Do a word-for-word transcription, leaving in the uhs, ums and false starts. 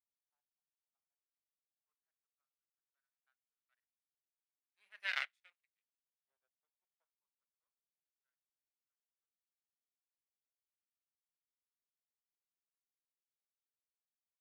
দুই হাজার আট সাল থেকে দুই হাজার চব্বিশ সাল পর্যন্ত